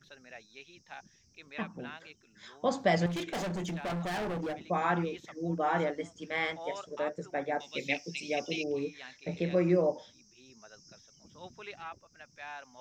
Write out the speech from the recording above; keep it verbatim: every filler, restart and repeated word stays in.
maqsad मेरा यही था कि मेरा Appunto. ब्लॉग एक लो Ho speso circa budget centocinquanta euro di family के acquario लिए più सपोर्ट vari हो allestimenti और आप assolutamente लोगों को sbagliati che बस mi ha एक अपनी consigliato इतनी ही lui, यहाँ की perché poi io हेल्प की भी मदद कर सकूँ। सो होपफुली आप अपना प्यार